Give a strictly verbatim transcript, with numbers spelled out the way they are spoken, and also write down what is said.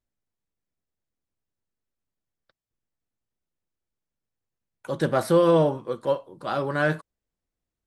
¿O te pasó co- co- alguna vez